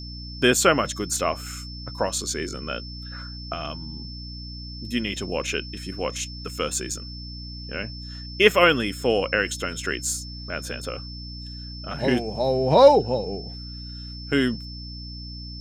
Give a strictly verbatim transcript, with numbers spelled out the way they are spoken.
there's so much good stuff across the season that um, you need to watch it if you've watched the first season. You know, if only for Eric Stonestreet's Mad Santa. Uh, who, ho ho ho ho. Who